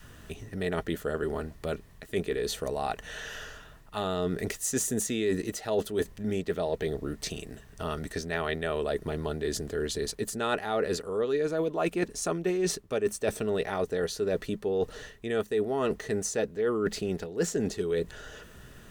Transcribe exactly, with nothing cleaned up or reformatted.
It may not be for everyone, but I think it is for a lot. Um, and consistency, it's helped with me developing a routine, um, because now I know like my Mondays and Thursdays, it's not out as early as I would like it some days, but it's definitely out there so that people, you know, if they want, can set their routine to listen to it.